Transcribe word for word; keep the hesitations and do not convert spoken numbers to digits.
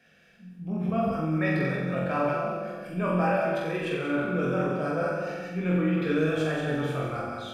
Bufa amb mètode implacable i no para fins que deixa la natura derrotada i una collita de sages desfermades.